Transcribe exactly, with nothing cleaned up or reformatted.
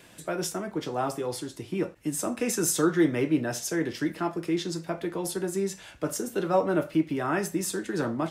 by the stomach, which allows the ulcers to heal. In some cases, surgery may be necessary to treat complications of peptic ulcer disease, but since the development of P P Is, these surgeries are much